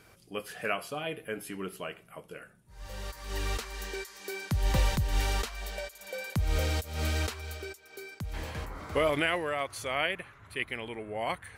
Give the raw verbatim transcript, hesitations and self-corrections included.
let's head outside and see what it's like out there. Well, now we're outside taking a little walk.